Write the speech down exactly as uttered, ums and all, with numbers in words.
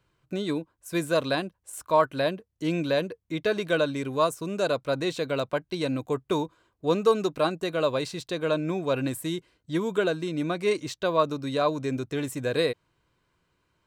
ಪತ್ನಿಯು Switzerland, Scotland, England, ಇಟಲಿಗಳಲ್ಲಿರುವ ಸುಂದರ ಪ್ರದೇಶಗಳ ಪಟ್ಟಿಯನ್ನು ಕೊಟ್ಟು, ಒಂದೊಂದು ಪ್ರಾಂತ್ಯಗಳ ವೈಶಿಷ್ಟ್ಯಗಳನ್ನೂ ವರ್ಣಿಸಿ, ಇವುಗಳಲ್ಲಿ ನಿಮಗೇ ಇಷ್ಟವಾದುದು ಯಾವುದೆಂದು ತಿಳಿಸಿದರೆ